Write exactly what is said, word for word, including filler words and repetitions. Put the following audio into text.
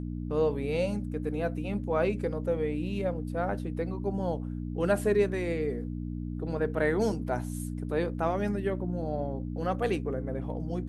Todo bien, que tenía tiempo ahí, que no te veía, muchacho, y tengo como una serie de, como de preguntas, que estoy- estaba viendo yo como una película y me dejó muy